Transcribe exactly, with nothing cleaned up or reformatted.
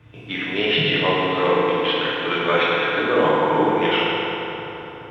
I w mieście obu zoologicznych, który właśnie z tego roku również